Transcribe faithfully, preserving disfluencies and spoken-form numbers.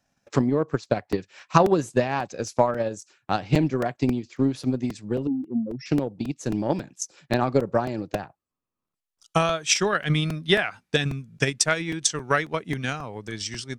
from your perspective, how was that as far as uh, him directing you through some of these really emotional beats and moments? And I'll go to Brian with that. Uh, sure. I mean, yeah, then they tell you to write what you know. There's usually